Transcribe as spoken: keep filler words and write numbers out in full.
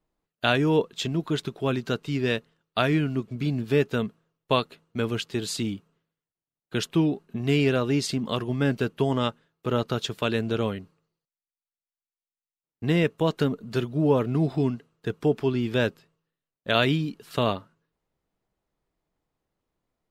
Ajo që nuk është kualitative, ajo nuk mbin vetëm pak me vështirësi. Kështu ne i radhisim argumentet tona për ata që falenderojnë. Ne e patëm dërguar Nuhun te populli i vet, e ai tha: